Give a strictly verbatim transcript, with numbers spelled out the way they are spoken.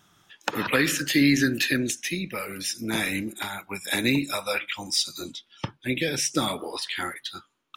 Replace the T's in Tim Tebow's name uh, with any other consonant and get a Star Wars character.